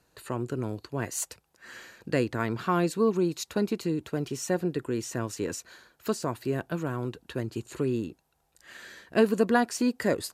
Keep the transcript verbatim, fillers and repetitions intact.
from the northwest. Daytime highs will reach twenty-two to twenty-seven degrees Celsius, for Sofia around twenty-three. Over the Black Sea coast,